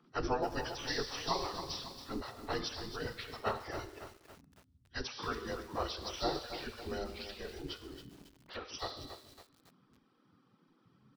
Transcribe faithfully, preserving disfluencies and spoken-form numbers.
and from what we can see of the subhouse and that nicely ridge in the back end, it's pretty good at crossing the fact that you can manage to get into it just that.